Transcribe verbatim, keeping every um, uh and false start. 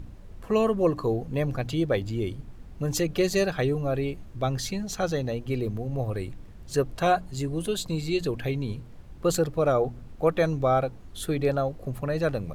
फ्ल'रबलखौ नेमखान्थि बायदियै मोनसे गेजेर हायुंआरि बांसिन साजायनाय गेलेमु महरै जोबथा जिगुजौ स्निजि जौथाइनि बोसोरफोराव ग'टेनबार्ग, सुइडेनआव खुंफुंनाय जादोंमोन।